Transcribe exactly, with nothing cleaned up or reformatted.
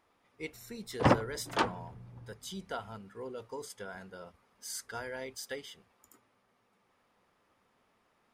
It features a restaurant, the Cheetah Hunt roller coaster and the Skyride station.